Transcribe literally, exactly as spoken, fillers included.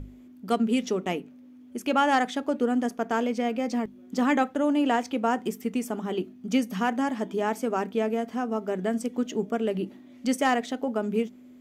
गंभीर चोट आई। इसके बाद आरक्षक को तुरंत अस्पताल ले जाया गया, जहां जहां डॉक्टरों ने इलाज के बाद स्थिति संभाली। जिस धारदार हथियार से वार किया गया था वह गर्दन से कुछ ऊपर लगी, जिससे आरक्षक को गंभीर